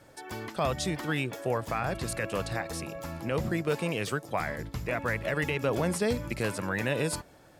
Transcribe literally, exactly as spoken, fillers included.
Call two three four five to schedule a taxi. No pre-booking is required. They operate every day but Wednesday because the marina is